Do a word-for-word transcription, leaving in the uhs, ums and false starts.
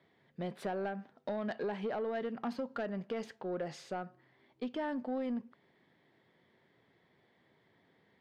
Metsällä on lähialueiden asukkaiden keskuudessa ikään kuin